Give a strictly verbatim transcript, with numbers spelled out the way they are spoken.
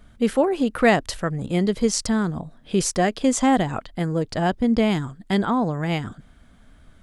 Before he crept from the end of his tunnel, he stuck his head out and looked up and down and all around.